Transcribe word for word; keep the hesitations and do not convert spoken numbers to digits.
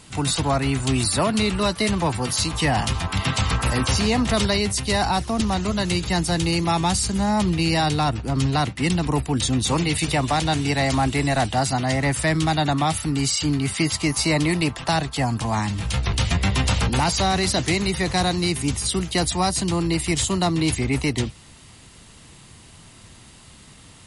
folo sy roa arivo izao ny lohatenim-baovaontsika. Tsy emotra amin'ilay hetsika ataony manoloana ny kianjan'ny Mahamasina amin'ny amin'ny larobia amin'ny roapolo jona izao ny fikambanany ny iray aman-dreny ara-drazana R F M manana mafy ny sy ny fihetsiketsehany io ny mpitarika androany. Lasa resabe ny fiakaran'ny vidin-tsolika tsoatsy noho ny firosoana amin'ny vérité de